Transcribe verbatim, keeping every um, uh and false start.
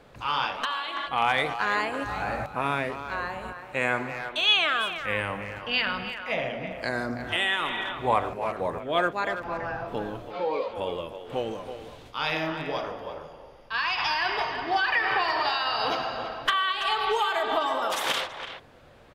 I. I. I. I. I. Am. Am. Am. Am. Am. Am. Am. Water. Water. Water. Water. Water polo. Polo. Polo. Polo. Polo. I am water polo. I am water polo.